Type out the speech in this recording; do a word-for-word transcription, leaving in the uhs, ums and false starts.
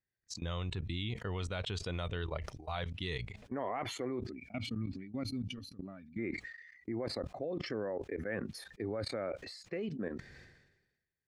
it's known to be, or was that just another like live gig? No, absolutely. Absolutely. It wasn't just a live gig. It was a cultural event. It was a statement